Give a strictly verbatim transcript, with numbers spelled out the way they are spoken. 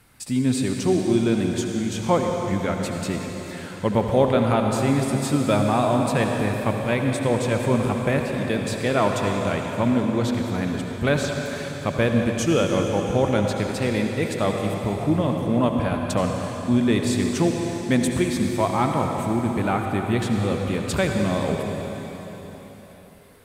Stigende C O to udledning skyldes høj byggeaktivitet. Aalborg Portland har den seneste tid været meget omtalt, da fabrikken står til at få en rabat i den skatteaftale, der i de kommende uger skal forhandles på plads. Rabatten betyder, at Aalborg Portland skal betale en ekstra afgift på hundrede kroner per ton udledt C O to, mens prisen for andre kvotebelagte virksomheder bliver tre hundrede år.